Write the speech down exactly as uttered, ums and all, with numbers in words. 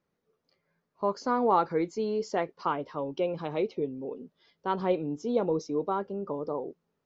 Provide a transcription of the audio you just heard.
學生話佢知石排頭徑係喺屯門，但係唔知有無小巴經嗰度